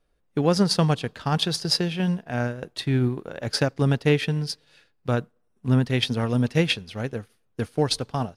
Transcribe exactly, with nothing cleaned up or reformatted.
it wasn't so much a conscious decision uh, to accept limitations, but limitations are limitations, right? They're, they're forced upon us.